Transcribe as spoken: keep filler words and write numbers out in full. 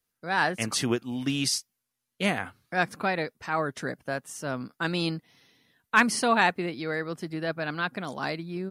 Wow, and to at least, yeah. That's quite a power trip. That's, um, I mean, I'm so happy that you were able to do that, but I'm not going to lie to you.